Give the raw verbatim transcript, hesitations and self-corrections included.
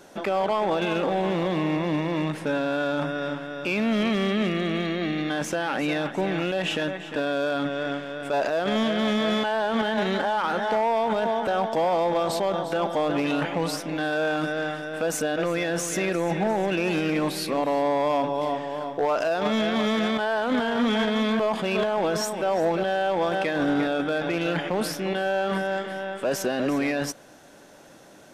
والأنثى إن سعيكم لشتى فأما من أعطى واتقى وصدق بالحسنى فسنيسره لليسرى وأما من بخل واستغنى وكذب بالحسنى فسنيسره